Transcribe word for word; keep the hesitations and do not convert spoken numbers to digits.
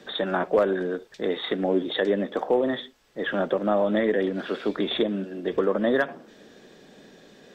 en la cual eh, se movilizarían estos jóvenes. Es una Tornado negra y una Suzuki cien de color negra.